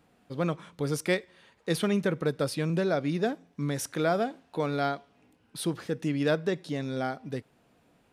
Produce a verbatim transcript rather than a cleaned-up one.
Pues bueno, pues es que es una interpretación de la vida mezclada con la subjetividad de quien la... De